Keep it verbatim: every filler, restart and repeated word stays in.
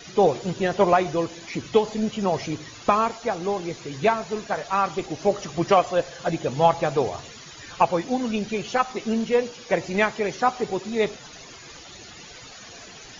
Tor, închinător la idol și toți mincinoșii, partea lor este iazul care arde cu foc și cu pucioasă, adică moartea a doua. Apoi unul din cei șapte îngeri care ținea cele șapte potire